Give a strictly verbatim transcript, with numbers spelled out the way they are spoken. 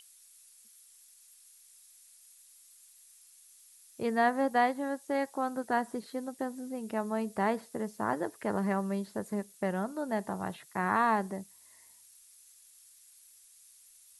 E na verdade você, quando tá assistindo, pensa assim, que a mãe tá estressada, porque ela realmente tá se recuperando, né? Tá machucada.